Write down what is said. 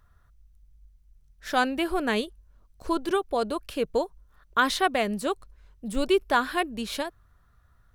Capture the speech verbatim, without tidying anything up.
সন্দেহ নাই ক্ষুদ্র পদক্ষেপও আশাব্যঞ্জক, যদি তাহার দিশা